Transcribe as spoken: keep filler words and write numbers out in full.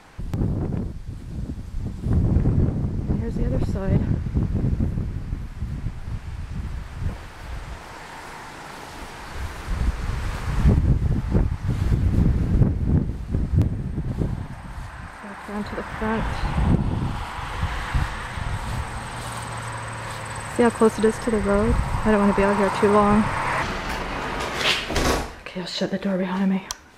Here's the other side. Back down to the front. See how close it is to the road? I don't want to be out here too long. Okay, I'll shut the door behind me.